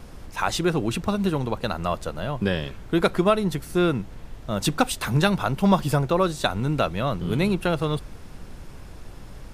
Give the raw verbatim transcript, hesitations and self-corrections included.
사십에서 오십 퍼센트 정도밖에 안 나왔잖아요. 네. 그러니까 그 말인즉슨 어, 집값이 당장 반토막 이상 떨어지지 않는다면 음. 은행 입장에서는